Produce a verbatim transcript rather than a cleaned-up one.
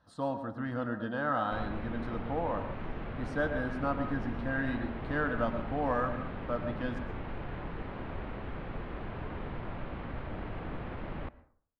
sold for three hundred denarii and given to the poor. He said this not because he carried, cared about the poor, but because